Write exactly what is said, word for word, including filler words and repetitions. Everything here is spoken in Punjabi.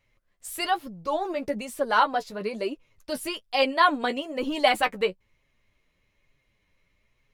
ਸਿਰਫ਼ ਦੋ ਮਿੰਟ ਦੀ ਸਲਾਹ ਮਸ਼ਵਰੇ ਲਈ ਤੁਸੀਂ ਇੰਨਾ ਮਨੀ ਨਹੀਂ ਲੈ ਸਕਦੇ!